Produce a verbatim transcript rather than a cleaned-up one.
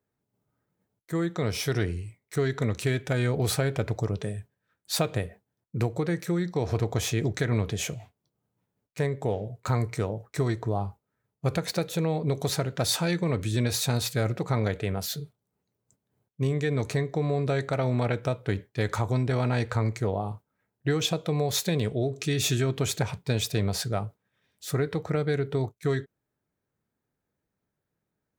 教育の種類、教育の形態を抑えたところで、さて、どこで教育を施し受けるのでしょう。健康、環境、教育は、私たちの残された最後のビジネスチャンスであると考えています。人間の健康問題から生まれたと言って過言ではない環境は、両者ともすでに大きい市場として発展していますが、それと比べると教育